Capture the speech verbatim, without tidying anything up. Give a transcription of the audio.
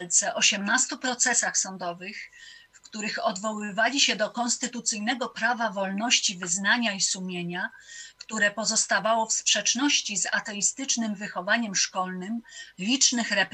osiemnastu procesach sądowych, w których odwoływali się do konstytucyjnego prawa wolności wyznania i sumienia, które pozostawało w sprzeczności z ateistycznym wychowaniem szkolnym licznych reprezentantów